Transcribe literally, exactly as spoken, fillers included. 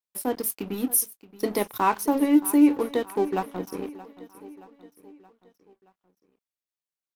des Gebiets sind der Pragser Wildsee und der Toblacher See.